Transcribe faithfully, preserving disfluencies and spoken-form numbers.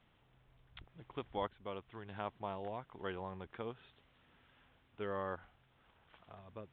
The cliff walk's about a three and a half mile walk right along the coast. There are uh, about